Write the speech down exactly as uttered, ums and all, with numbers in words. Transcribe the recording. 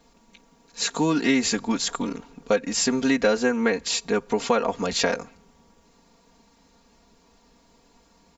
School A is a good school, but it simply doesn't match the profile of my child.